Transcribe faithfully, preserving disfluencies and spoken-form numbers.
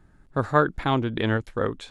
Her heart pounded in her throat.